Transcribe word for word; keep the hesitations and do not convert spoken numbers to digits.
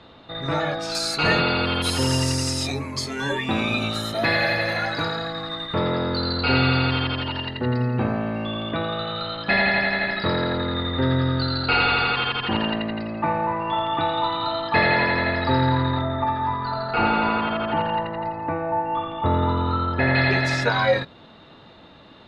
that slips into ether. Inside